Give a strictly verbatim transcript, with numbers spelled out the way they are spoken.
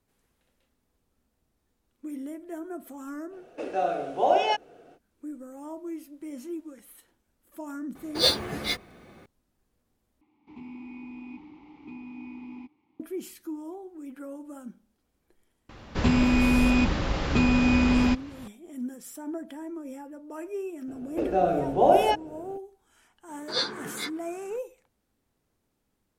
We lived on a farm. We were always busy with farm things. Country school, we drove a... In the summertime, we had a buggy. In the winter, we had a, slow, uh, a sleigh.